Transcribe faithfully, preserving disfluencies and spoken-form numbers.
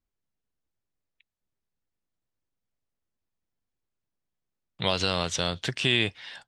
맞아, 맞아. 특히